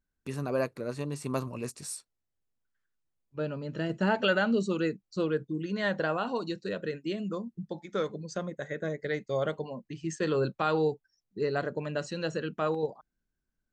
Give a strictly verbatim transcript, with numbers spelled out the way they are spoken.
empiezan a haber aclaraciones y más molestias. Bueno, mientras estás aclarando sobre, sobre tu línea de trabajo, yo estoy aprendiendo un poquito de cómo usar mi tarjeta de crédito. Ahora, como dijiste, lo del pago, de la recomendación de hacer el pago